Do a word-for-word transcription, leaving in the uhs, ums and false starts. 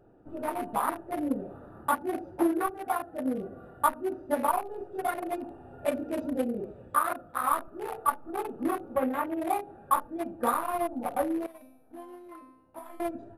के बारे में बात करनी है, अपने स्कूलों में बात करनी है, अपनी सभाओं में इसके बारे में एजुकेशन देनी है। आज आपने अपने ग्रुप बनाने हैं, अपने गांव, मोहल्ले, स्कूल, कॉलेज